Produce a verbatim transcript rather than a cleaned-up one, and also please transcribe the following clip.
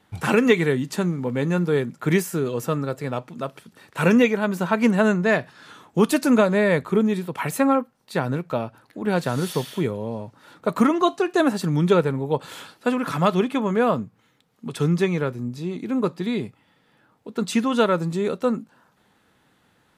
다른 얘기를 해요. 이천 뭐 몇 년도에 그리스 어선 같은 게 나쁘, 나쁘, 다른 얘기를 하면서 하긴 하는데 어쨌든 간에 그런 일이 또 발생하지 않을까 우려하지 않을 수 없고요. 그러니까 그런 것들 때문에 사실 문제가 되는 거고 사실 우리 가만 돌이켜보면 뭐 전쟁이라든지 이런 것들이 어떤 지도자라든지 어떤